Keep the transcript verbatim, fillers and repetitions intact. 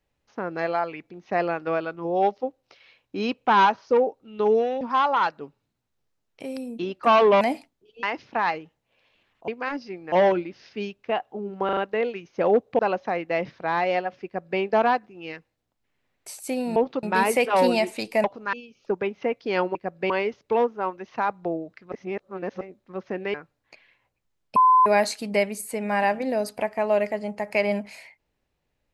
Passando ela ali, pincelando ela no ovo e passo no ralado. Eita, e coloco né? na airfry. Imagina, olha, fica uma delícia. Ou quando ela sair da airfry, ela fica bem douradinha. Sim, Muito bem mais, sequinha olha, fica. Na... Isso, bem sequinha. Uma, fica bem uma explosão de sabor que você, você nem... Eu acho que deve ser maravilhoso para aquela hora que a gente tá querendo